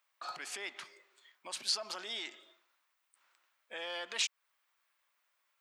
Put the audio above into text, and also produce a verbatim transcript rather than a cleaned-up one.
Prefeito, nós precisamos ali é, deixar